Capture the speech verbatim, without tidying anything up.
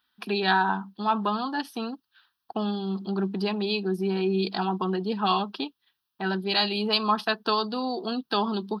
criar uma banda, assim, com um grupo de amigos, e aí é uma banda de rock, ela viraliza e mostra todo o entorno por